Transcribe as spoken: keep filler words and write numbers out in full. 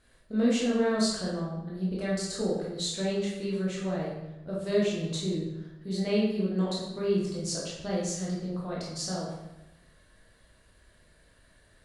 The motion aroused Clement, and he began to talk in a strange, feverish way of Virginie too, whose name he would not have breathed in such a place had he been quite himself.